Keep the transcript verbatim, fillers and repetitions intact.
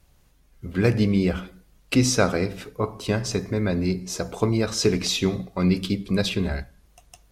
Vladimir Kesarev obtient cette même année sa première sélection en équipe nationale.